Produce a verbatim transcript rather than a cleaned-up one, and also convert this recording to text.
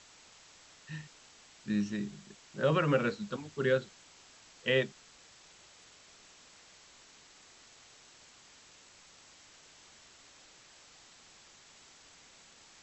Sí, sí. No, pero me resulta muy curioso. Eh,